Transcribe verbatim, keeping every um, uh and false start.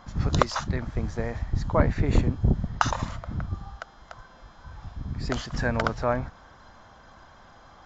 put these them things there. It's quite efficient. It seems to turn all the time.